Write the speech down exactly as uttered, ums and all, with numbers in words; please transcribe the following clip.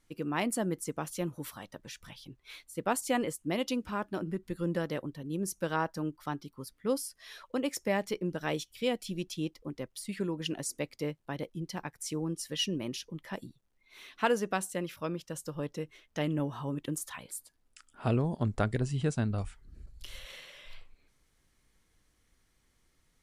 wir gemeinsam mit Sebastian Hofreiter besprechen. Sebastian ist Managing Partner und Mitbegründer der Unternehmensberatung Quanticus Plus und Experte im Bereich Kreativität und der psychologischen Aspekte bei der Interaktion zwischen Mensch und K I. Hallo Sebastian, ich freue mich, dass du heute dein Know-how mit uns teilst. Hallo und danke, dass ich hier sein darf.